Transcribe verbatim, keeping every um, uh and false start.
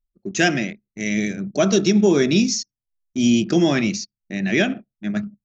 Escuchame, eh, ¿cuánto tiempo venís y cómo venís? ¿En avión? Me imagino.